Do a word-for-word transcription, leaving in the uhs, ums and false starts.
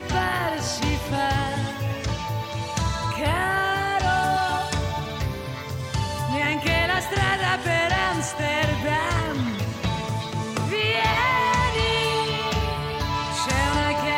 Parsifal, caro, neanche la strada per Amsterdam.